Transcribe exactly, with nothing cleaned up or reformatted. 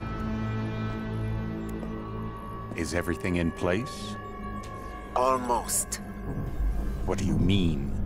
Is everything in place? Almost. What do you mean,